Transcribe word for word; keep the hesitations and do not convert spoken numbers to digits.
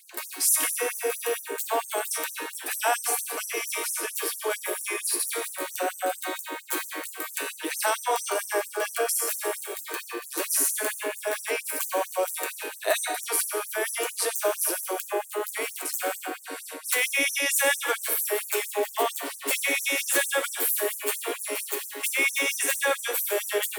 He's everything.